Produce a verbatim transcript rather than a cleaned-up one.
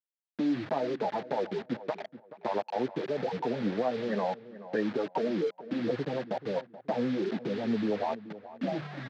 第下一个找他报警去找，找了好久，在两公里外面哦的一个公园，那是看到小朋友半夜一直在那边滑。